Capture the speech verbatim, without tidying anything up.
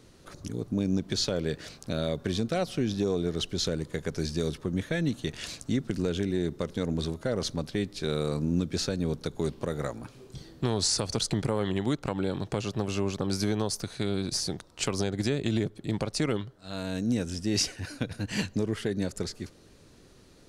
И вот мы написали э, презентацию, сделали, расписали, как это сделать по механике, и предложили партнерам из ВК рассмотреть э, написание вот такой вот программы. Ну, с авторскими правами не будет проблем? Пожалуйста, же уже там с девяностых, черт знает где, или импортируем? А, нет, здесь нарушение авторских